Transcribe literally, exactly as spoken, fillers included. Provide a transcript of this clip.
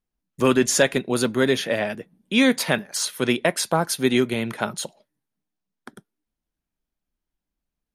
Voted second was a British ad, Ear Tennis, for the Xbox video game console.